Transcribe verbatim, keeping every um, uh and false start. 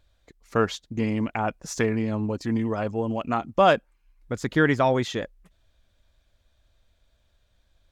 first game at the stadium with your new rival and whatnot. But but security's always shit.